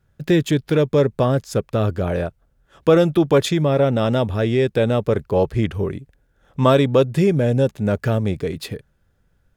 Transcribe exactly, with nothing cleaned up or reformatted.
તે ચિત્ર પર પાંચ સપ્તાહ ગાળ્યા, પરંતુ પછી મારા નાના ભાઈએ તેના પર કોફી ઢોળી. મારી બધી મહેનત નકામી ગઈ છે.